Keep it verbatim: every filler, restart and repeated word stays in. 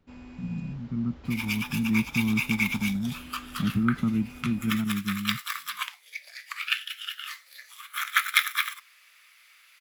गलत तो बहुत है, देश को वैसे कितना है, ऐसे तो सब एक जिला मिल जाएंगे।